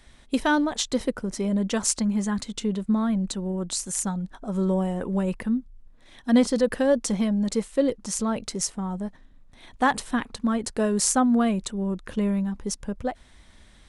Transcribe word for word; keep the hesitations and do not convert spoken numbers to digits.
He found much difficulty in adjusting his attitude of mind towards the son of lawyer Wakem, and it had occurred to him that if Philip disliked his father, that fact might go some way toward clearing up his perplexity.